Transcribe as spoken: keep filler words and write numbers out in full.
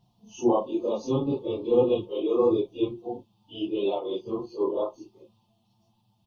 Su aplicación dependió del periodo de tiempo y de la región geográfica.